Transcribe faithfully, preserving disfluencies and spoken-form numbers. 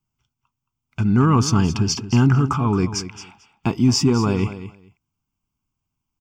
a neuroscientist and her colleagues at U C L A